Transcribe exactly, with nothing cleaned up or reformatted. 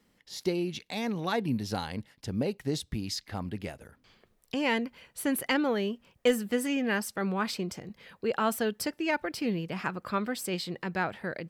stage, and lighting design to make this piece come together. And since Emily is visiting us from Washington, we also took the opportunity to have a conversation about her